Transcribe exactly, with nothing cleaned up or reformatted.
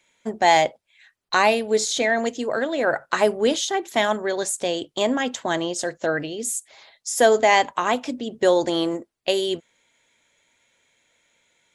But I was sharing with you earlier, I wish I'd found real estate in my twenties or thirties so that I could be building a